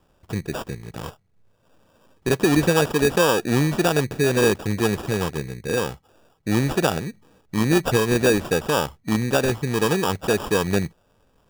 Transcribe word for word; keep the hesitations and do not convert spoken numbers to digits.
금빛입니다. 이렇게 우리 생활 속에서 운지라는 표현을 종종 사용하고 있는데요. 운지란 이미 정해져 있어서 인간의 힘으로는 어쩔 수 없는